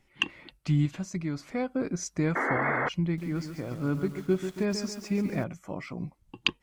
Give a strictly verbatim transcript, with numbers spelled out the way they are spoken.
Die feste Geosphäre ist der vorherrschende Geosphäre-Begriff der System-Erde-Forschung.